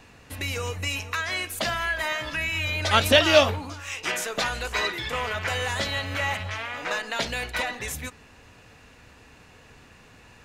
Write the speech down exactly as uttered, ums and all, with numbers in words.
I tell you. It's around the golden throne of the lion, yeah. Man on earth can dispute.